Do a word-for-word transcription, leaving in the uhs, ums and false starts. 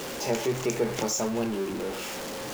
have you taken for someone you love?